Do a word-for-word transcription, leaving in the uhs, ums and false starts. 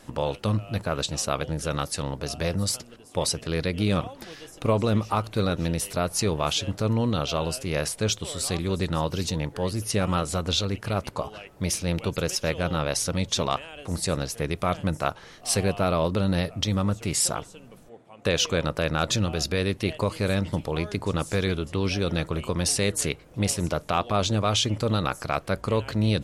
Bolton, nekadašnji savjetnik za nacionalnu bezbednost, posetili region. Problem aktuelne administracije u Vašingtonu, nažalost, jeste što su se ljudi na određenim pozicijama zadržali kratko. Mislim tu pred svega na Wesa Mitchella, funkcioner State Departmenta, sekretara odbrane Jima Matisa. Teško je na taj način obezbediti koherentnu politiku na periodu duži od nekoliko meseci. Mislim da ta pažnja Vašingtona na kratak rok nije